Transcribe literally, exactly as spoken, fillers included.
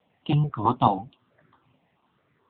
經嗰度